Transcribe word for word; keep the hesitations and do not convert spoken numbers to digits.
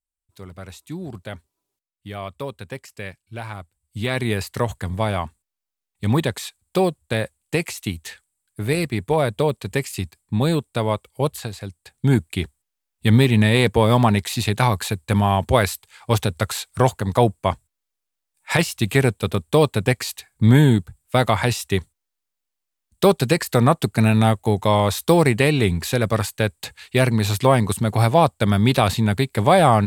tuleb pärast juurde ja toote tekste läheb järjest rohkem vaja. Ja muideks toote tekstid, veebipoe toote tekstid mõjutavad otseselt müüki. Ja milline e-poe omanik siis ei tahaks, et tema poest ostetaks rohkem kaupa. Hästi kirjutatud toote tekst müüb väga hästi. Toote tekst on natukene nagu ka storytelling, sellepärast et järgmises loengus me kohe vaatame, mida sinna kõike vaja on